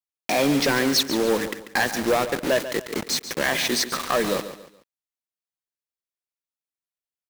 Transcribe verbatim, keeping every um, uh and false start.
Engines roared as the rocket lifted its precious cargo.